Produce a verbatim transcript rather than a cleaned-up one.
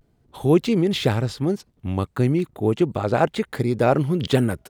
ہو چی مِن شہرس منٛز مقٲمی کوچہ بازار چھ خریدارن ہُند جنت۔